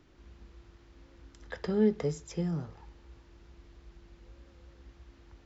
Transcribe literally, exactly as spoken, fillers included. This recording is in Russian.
кто это сделал